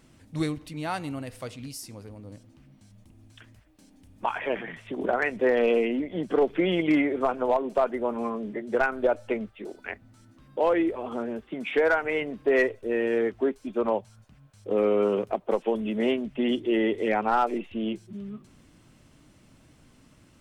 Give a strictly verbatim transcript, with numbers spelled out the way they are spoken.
due ultimi anni non è facilissimo, secondo me. Ma eh, sicuramente i, i profili vanno valutati con un, grande attenzione. Poi eh, sinceramente eh, questi sono eh, approfondimenti e, e analisi mh,